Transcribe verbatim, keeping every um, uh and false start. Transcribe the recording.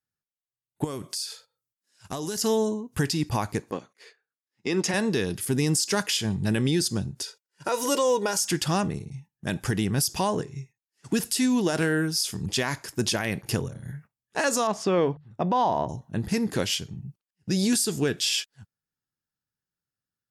Quote, "A little pretty pocketbook, intended for the instruction and amusement of little Master Tommy and pretty Miss Polly, with two letters from Jack the Giant Killer, as also a ball and pincushion, the use of which